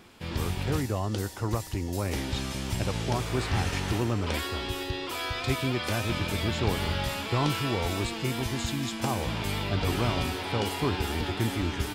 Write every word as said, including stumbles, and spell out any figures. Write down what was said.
carried on their corrupting ways, and a plot was hatched to eliminate them. Taking advantage of the disorder, Don Juan was able to seize power, and the realm fell further into confusion.